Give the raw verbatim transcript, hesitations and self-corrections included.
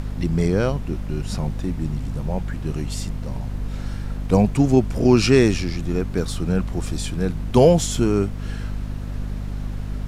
les meilleurs, de, de santé bien évidemment, puis de réussite dans, dans tous vos projets, je, je dirais personnels, professionnels, dont ce...